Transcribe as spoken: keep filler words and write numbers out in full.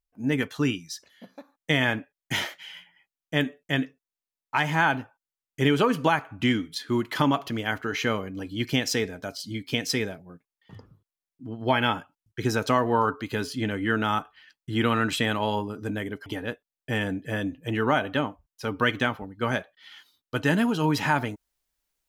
nigga, please. and, and, and I had, and it was always black dudes who would come up to me after a show and like, you can't say that. That's, you can't say that word. Why not? Because that's our word, because, you know, you're not, you don't understand all the, the negative, get it. And, and, and you're right. I don't. So break it down for me. Go ahead. But then I was always having